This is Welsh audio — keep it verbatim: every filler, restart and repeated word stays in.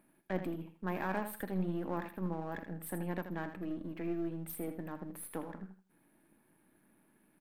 Ydy, mae aros gyda ni wrth y môr yn syniad ofnadwy i rywun sydd yn ofyn storm.